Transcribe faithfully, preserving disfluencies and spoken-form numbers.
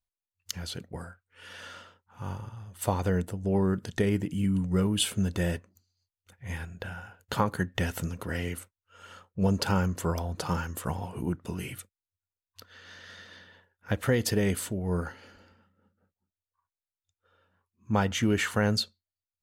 as it were. Uh, Father, the Lord, the day that you rose from the dead and uh, conquered death in the grave, one time for all time for all who would believe. I pray today for my Jewish friends